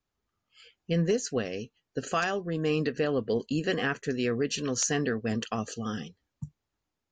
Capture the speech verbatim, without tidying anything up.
In this way, the file remained available even after the original sender went offline.